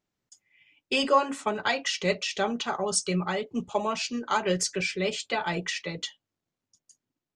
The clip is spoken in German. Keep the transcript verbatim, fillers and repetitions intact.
Egon von Eickstedt stammte aus dem alten pommerschen Adelsgeschlecht der Eickstedt.